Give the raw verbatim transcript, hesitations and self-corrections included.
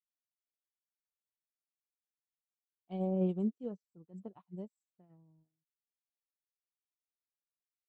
آآ يا بنتي بس بجد الأحداث آه،